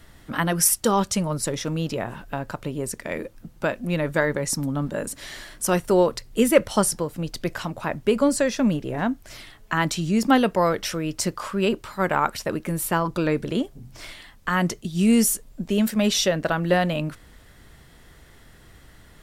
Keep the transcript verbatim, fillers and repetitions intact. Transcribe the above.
And I was starting on social media a couple of years ago, but, you know, very, very small numbers. So I thought, is it possible for me to become quite big on social media and to use my laboratory to create product that we can sell globally and use the information that I'm learning